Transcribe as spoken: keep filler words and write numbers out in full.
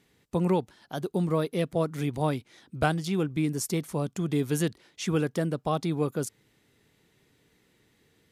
Pangrop at the Umroi Airport Ribhoi. Banerjee will be in the state for her two-day visit. She will attend the party workers'